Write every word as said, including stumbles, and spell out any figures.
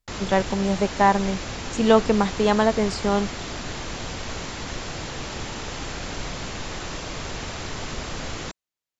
encontrar comidas de carne. Si lo que más te llama la atención